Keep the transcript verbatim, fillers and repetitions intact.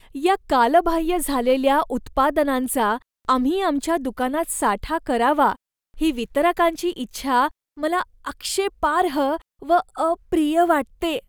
या कालबाह्य झालेल्या उत्पादनांचा आम्ही आमच्या दुकानात साठा करावा ही वितरकांची इच्छा मला आक्षेपार्ह व अप्रिय वाटते.